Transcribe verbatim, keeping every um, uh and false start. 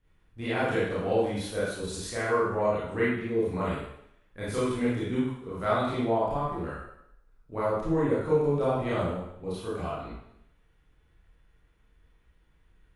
The object of all these fetes was to scatter abroad a great deal of money, and so to make the Duke of Valentinois popular, while poor Jacopo da Piano was forgotten.